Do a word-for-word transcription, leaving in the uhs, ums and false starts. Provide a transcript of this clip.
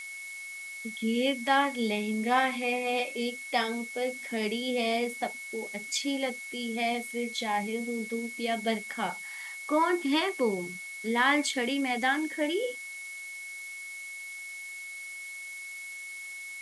घेरदार लहंगा है, एक टांग पर खड़ी है, सबको अच्छी लगती है, फिर चाहे हो धूप या बरखा। कौन है वो? लाल छड़ी मैदान खड़ी।